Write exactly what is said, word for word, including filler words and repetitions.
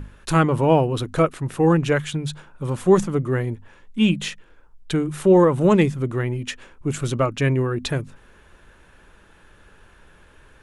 Time of all was a cut from four injections of a fourth of a grain each to four of one-eighth of a grain each, which was about January tenth.